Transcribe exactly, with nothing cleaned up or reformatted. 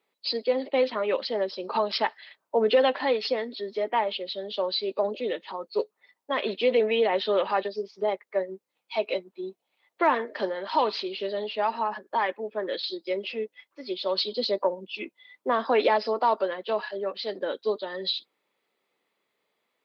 时间非常有限的情况下，我们觉得可以先直接带学生熟悉工具的操作。那以 G 零 V 来说的话，就是 Slack 跟 HackMD， 不然可能后期学生需要花很大一部分的时间去自己熟悉这些工具，那会压缩到本来就很有限的做专案时